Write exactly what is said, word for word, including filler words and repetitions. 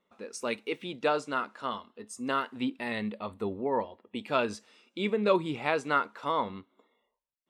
this. Like, if he does not come, it's not the end of the world, because even though he has not come,